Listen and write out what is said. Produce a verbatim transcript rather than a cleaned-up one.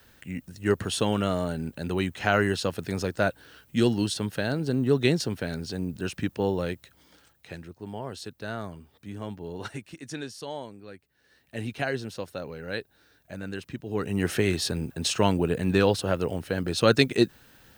you, your persona and, and the way you carry yourself and things like that, you'll lose some fans and you'll gain some fans. And there's people like Kendrick Lamar, sit down, be humble. Like, it's in his song, like, and he carries himself that way, right? And then there's people who are in your face and, and strong with it, and they also have their own fan base. So I think it